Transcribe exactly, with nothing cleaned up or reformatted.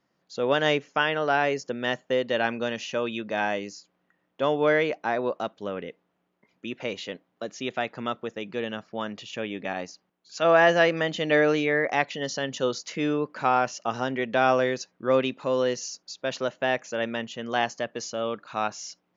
So when I finalize the method that I'm going to show you guys, don't worry, I will upload it. Be patient. Let's see if I come up with a good enough one to show you guys. So as I mentioned earlier, Action Essentials two costs one hundred dollars. Rhodey Polis Special Effects that I mentioned last episode costs